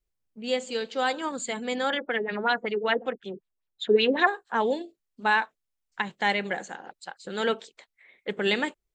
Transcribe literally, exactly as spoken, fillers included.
dieciocho años o seas menor, el problema va a ser igual porque su hija aún va a estar embarazada. O sea, eso no lo quita. El problema es